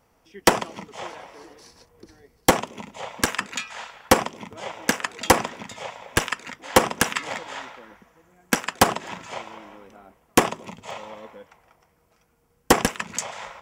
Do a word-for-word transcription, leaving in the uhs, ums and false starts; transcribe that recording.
Shoot yourself in the foot after it. Go ahead. Really high. Oh, okay.